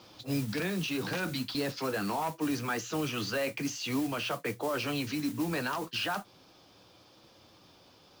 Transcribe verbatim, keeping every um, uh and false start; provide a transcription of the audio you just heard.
um grande hub que é Florianópolis, mas São José, Criciúma, Chapecó, Joinville e Blumenau já